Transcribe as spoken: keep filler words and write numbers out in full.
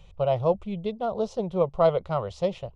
but I hope you did not listen to a private conversation.